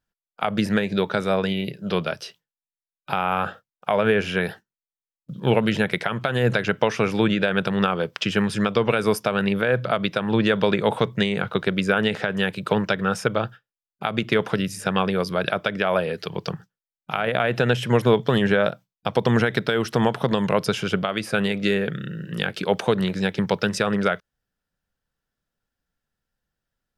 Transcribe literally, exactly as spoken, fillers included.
aby sme ich dokázali dodať. A, ale vieš, že urobíš nejaké kampane, takže pošleš ľudí, dajme tomu na web. Čiže musíš mať dobre zostavený web, aby tam ľudia boli ochotní ako keby zanechať nejaký kontakt na seba, aby tí obchodníci sa mali ozvať a tak ďalej je to potom. Aj, aj ten ešte možno doplním, že a potom už aj keď to je už v tom obchodnom procese, že baví sa niekde nejaký obchodník s nejakým potenciálnym zákazníkom,